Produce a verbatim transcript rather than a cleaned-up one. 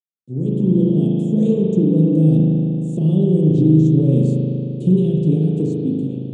Drinking the law, praying to one God, following Jewish ways. King Antiochus became